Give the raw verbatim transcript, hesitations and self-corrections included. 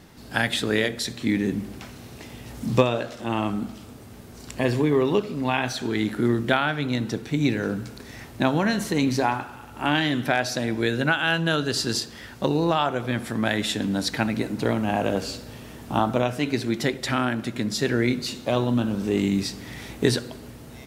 actually executed. But um, as we were looking last week, we were diving into Peter. Now, one of the things I, I am fascinated with, and I, I know this is a lot of information that's kind of getting thrown at us, uh, but I think as we take time to consider each element of these, is